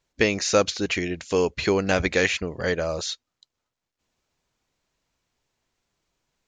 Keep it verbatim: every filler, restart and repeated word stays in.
being substituted for pure navigational radars.